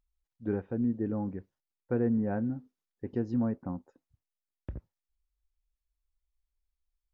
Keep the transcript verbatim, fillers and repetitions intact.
de la famille des langues palaihnihanes est quasiment éteinte.